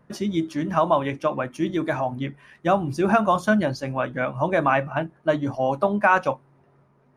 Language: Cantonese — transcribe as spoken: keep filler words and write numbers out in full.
開始以轉口貿易作為主要嘅行業，有唔少香港商人成為洋行嘅買辦，例如何東家族。